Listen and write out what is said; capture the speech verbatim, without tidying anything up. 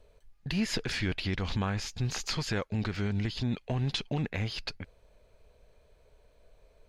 Dies führt jedoch meistens zu sehr ungewöhnlichen und unecht